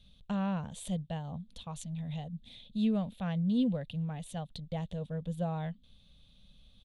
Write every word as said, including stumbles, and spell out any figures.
"Ah," said Belle, tossing her head, "you won't find me working myself to death over a bazaar."